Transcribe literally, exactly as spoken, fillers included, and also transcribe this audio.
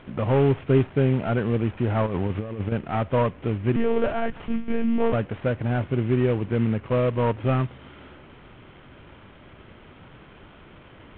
the whole space thing, I didn't really see how it was relevant. I thought the video would have actually been more like the second half of the video with them in the club all the time.